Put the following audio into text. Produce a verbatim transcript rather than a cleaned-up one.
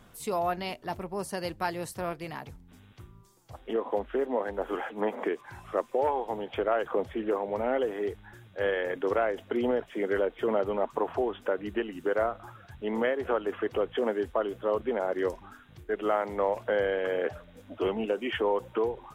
la proposta del Palio straordinario. Io confermo che naturalmente fra poco comincerà il Consiglio Comunale che eh, dovrà esprimersi in relazione ad una proposta di delibera in merito all'effettuazione del Palio straordinario per l'anno eh, duemiladiciotto